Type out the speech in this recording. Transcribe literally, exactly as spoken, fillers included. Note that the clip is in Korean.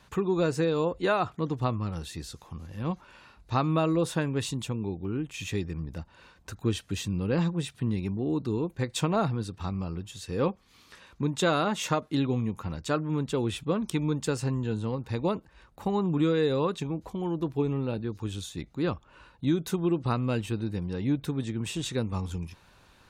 풀고 가세요. 야, 너도 반말할 수 있어 코너예요. 반말로 사연과 신청곡을 주셔야 됩니다. 듣고 싶으신 노래, 하고 싶은 얘기 모두 백천아 하면서 반말로 주세요. 문자 샵 일공육일, 짧은 문자 오십 원, 긴 문자 사진 전송은 백 원, 콩은 무료예요. 지금 콩으로도 보이는 라디오 보실 수 있고요. 유튜브로 반말 주셔도 됩니다. 유튜브 지금 실시간 방송 중.